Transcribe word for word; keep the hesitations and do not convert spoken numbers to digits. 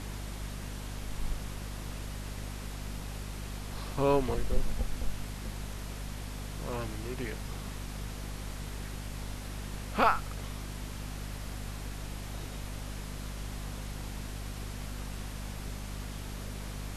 Oh my god. I'm an idiot. Ha!